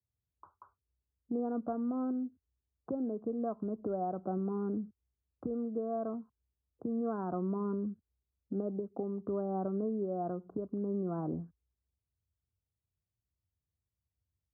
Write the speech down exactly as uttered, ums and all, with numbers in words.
Mino pa mon kene ki lok me twero pa mon tim gero ki nywaro mon med i kom twero me yero kit me nywal.